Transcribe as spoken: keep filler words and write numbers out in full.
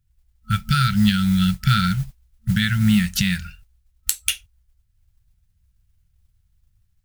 Apar nyango apar bedo mia acel.